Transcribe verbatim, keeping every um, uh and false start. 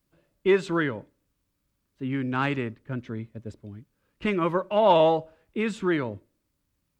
Israel. It's a united country at this point. King over all Israel.